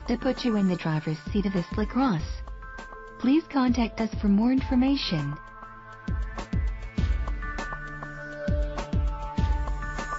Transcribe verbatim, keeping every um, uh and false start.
to put you in the driver's seat of this LaCrosse. Please contact us for more information.